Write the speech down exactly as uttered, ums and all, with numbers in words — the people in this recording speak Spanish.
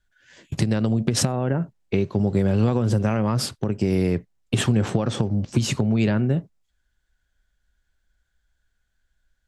estoy entrenando muy pesado ahora, eh, como que me ayuda a concentrarme más porque es un esfuerzo físico muy grande.